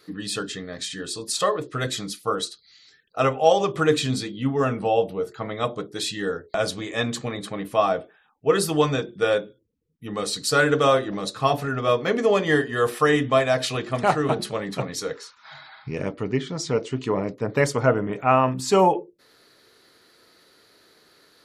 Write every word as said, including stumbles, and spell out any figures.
researching next year. So let's start with predictions first. Out of all the predictions that you were involved with coming up with this year as we end twenty twenty-five, what is the one that, that you're most excited about, you're most confident about, maybe the one you're you're afraid might actually come true in twenty twenty-six? Yeah, predictions are a tricky one, and thanks for having me. Um, so